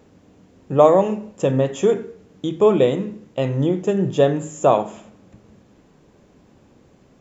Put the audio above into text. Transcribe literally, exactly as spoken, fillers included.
Lorong Temechut Ipoh Lane and Newton GEMS South